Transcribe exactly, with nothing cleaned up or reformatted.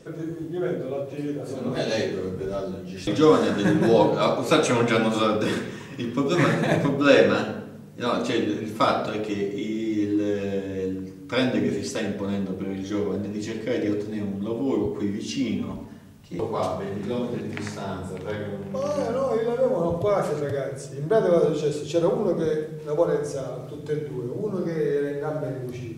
Diventa l'attività. Secondo me lei dovrebbe darlo in gestione. I giovani del luogo, questo ci mangiano soldi. Il problema, il problema no, cioè il fatto è che il, il trend che si sta imponendo per il giovane è di cercare di ottenere un lavoro qui vicino, che qua a venti chilometri di distanza. Ma eh, no, io l'avevano quasi ragazzi. In pratica cosa è successo? C'era uno che lavora in sala, tutte e due, uno che era in camera di cucina.